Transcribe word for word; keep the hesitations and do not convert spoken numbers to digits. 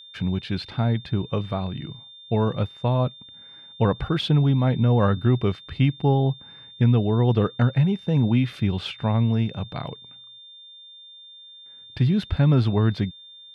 which is tied to a value or a thought or a person we might know or a group of people in the world or, or anything we feel strongly about. To use Pema's words again,